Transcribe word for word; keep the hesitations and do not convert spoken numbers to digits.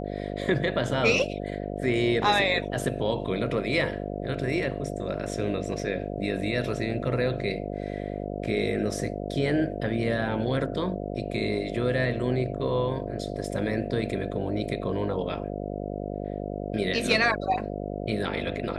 Me ha pasado. ¿Sí? Sí, A ver, reci- hace poco, el otro día. El otro día, justo hace unos, no sé, diez días, recibí un correo que, que no sé quién había muerto y que yo era el único en su testamento y que me comunique con un abogado. Mire, y si lo, era verdad. y no, y lo que no,